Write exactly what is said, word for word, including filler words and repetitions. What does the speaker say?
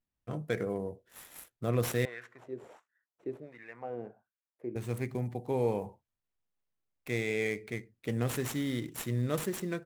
¿no? Pero no lo sé, es que sí es, sí es un dilema filosófico un poco que, que, que no sé si, si no sé si no